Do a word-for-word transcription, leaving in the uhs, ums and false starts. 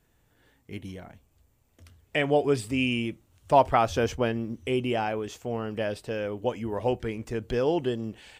A D I. And what was the thought process when A D I was formed as to what you were hoping to build, and